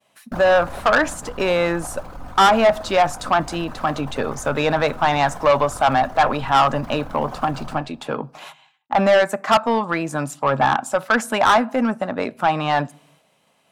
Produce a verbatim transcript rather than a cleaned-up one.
The first is I F G S twenty twenty-two, so the Innovate Finance Global Summit that we held in April twenty twenty-two. And there's a couple reasons for that. So firstly, I've been with Innovate Finance